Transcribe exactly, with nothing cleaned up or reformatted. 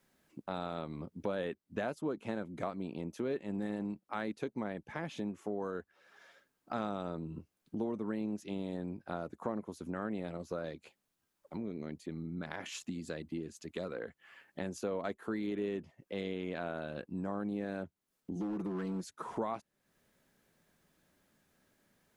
Um, but that's what kind of got me into it. And then I took my passion for um, Lord of the Rings and uh, the Chronicles of Narnia, and I was like, I'm going to mash these ideas together. And so I created a uh, Narnia Lord of the Rings cross